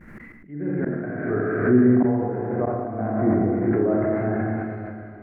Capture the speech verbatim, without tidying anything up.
Even if you're an expert, reading all of this stuff in Matthew will be less time.